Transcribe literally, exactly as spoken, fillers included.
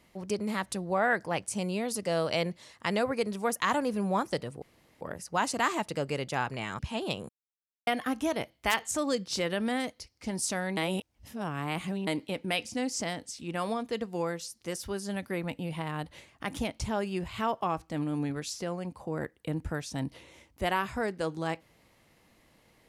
didn't have to work like ten years ago. And I know we're getting divorced. I don't even want the divorce. Why should I have to go get a job now? Paying. And I get it. That's a legitimate concern. I mean, and it makes no sense. You don't want the divorce. This was an agreement you had. I can't tell you how often when we were still in court in person that I heard the lecture